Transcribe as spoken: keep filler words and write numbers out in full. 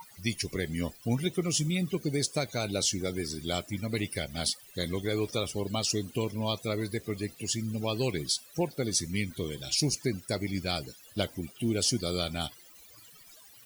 Dicho premio, un reconocimiento que destaca a las ciudades latinoamericanas que han logrado transformar su entorno a través de proyectos innovadores, fortalecimiento de la sustentabilidad, la cultura ciudadana